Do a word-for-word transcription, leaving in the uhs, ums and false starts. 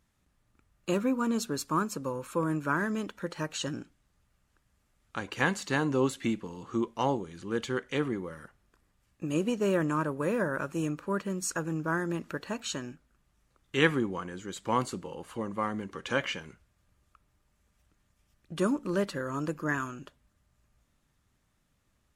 Everyone is responsible for environment protection. I can't stand those people who always litter everywhere. Maybe they are not aware of the importance of environment protection. Everyone is responsible for environment protection. Don't litter on the ground.